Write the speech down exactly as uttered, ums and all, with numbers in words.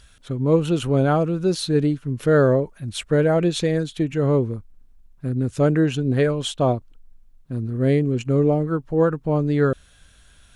So Moses went out of the city from Pharaoh and spread out his hands to Jehovah, and the thunders and hail stopped, and the rain was no longer poured upon the earth.